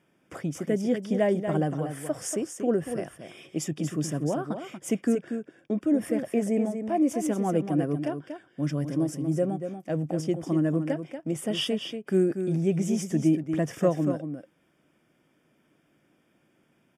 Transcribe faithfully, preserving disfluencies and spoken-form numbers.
pris, c'est-à-dire qu'il aille par la voie forcée pour le faire. Et ce qu'il faut savoir, c'est qu'on peut le faire aisément, pas nécessairement avec un avocat. Moi, j'aurais tendance évidemment à vous conseiller de prendre un avocat, mais sachez qu'il existe des plateformes